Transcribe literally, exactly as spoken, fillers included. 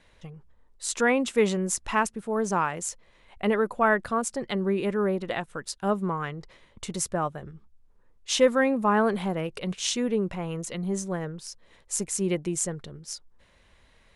Strange visions passed before his eyes, and it required constant and reiterated efforts of mind to dispel them. Shivering, violent headache and shooting pains in his limbs succeeded these symptoms.